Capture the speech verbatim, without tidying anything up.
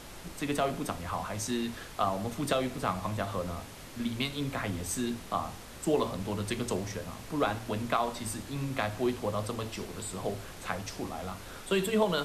这个教育部长也好，还是啊、呃、我们副教育部长黄家和呢，里面应该也是啊、呃、做了很多的这个周旋啊，不然文高其实应该不会拖到这么久的时候才出来啦。所以最后呢，